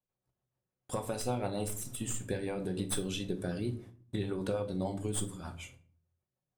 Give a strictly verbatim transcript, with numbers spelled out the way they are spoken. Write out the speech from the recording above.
Professeur à l'Institut supérieur de liturgie de Paris, il est l'auteur de nombreux ouvrages.